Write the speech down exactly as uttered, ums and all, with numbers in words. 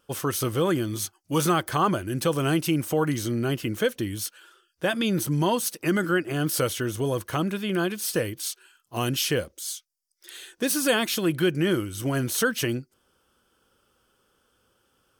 for civilians was not common until the nineteen forties and nineteen fifties, that means most immigrant ancestors will have come to the United States on ships. This is actually good news when searching